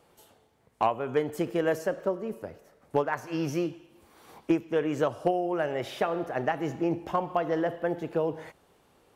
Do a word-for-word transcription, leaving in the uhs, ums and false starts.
of a ventricular septal defect? Well, that's easy. If there is a hole and a shunt and that is being pumped by the left ventricle,